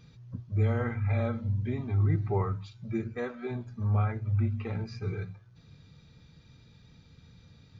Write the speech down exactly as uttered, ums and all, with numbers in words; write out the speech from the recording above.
There have been reports the event might be cancelled.